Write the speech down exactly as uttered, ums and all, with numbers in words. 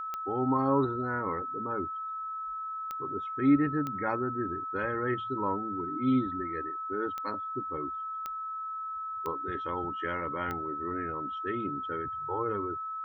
four miles an hour at the most, but the speed it had gathered as it fair raced along would easily get it first past the post. But this old char a banc was running on steam, so its boiler was